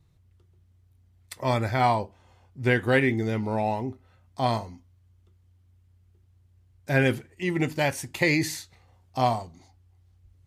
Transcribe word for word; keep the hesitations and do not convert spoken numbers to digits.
on how they're grading them wrong. Um, and if even if that's the case, um,